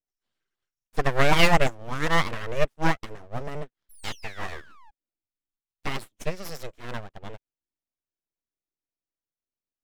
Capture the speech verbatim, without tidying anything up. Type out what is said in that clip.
So the reality of Lana and our need for it and the woman at the road. Guys, Jesus' encounter with the woman